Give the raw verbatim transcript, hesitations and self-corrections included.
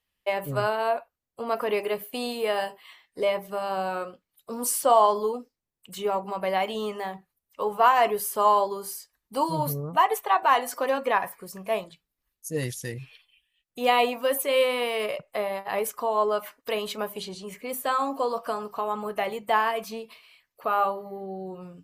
Sim. Leva uma coreografia, leva um solo de alguma bailarina, ou vários solos, dos Uhum. vários trabalhos coreográficos, entende? Sei, sei. E aí você, é, a escola preenche uma ficha de inscrição, colocando qual a modalidade, qual